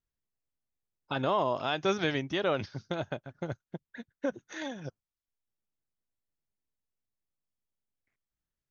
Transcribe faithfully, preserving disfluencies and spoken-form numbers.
Ah, no, ah, entonces me mintieron.